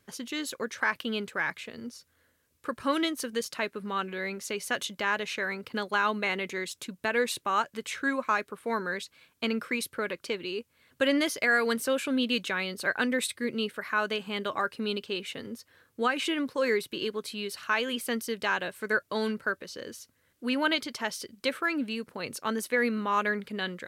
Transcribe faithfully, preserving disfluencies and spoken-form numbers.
messages or tracking interactions. Proponents of this type of monitoring say such data sharing can allow managers to better spot the true high performers and increase productivity. But in this era, when social media giants are under scrutiny for how they handle our communications, why should employers be able to use highly sensitive data for their own purposes? We wanted to test differing viewpoints on this very modern conundrum.